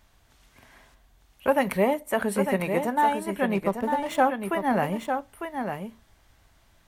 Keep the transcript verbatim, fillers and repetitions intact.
Roedd e'n grêt achos aethon ni gyda nain i brynu popeth yn y siop fwy na lai.